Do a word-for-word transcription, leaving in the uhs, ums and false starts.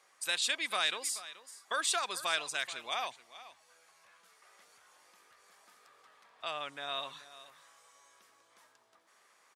So that should be vitals. First shot was vitals, actually. Wow. Oh, no.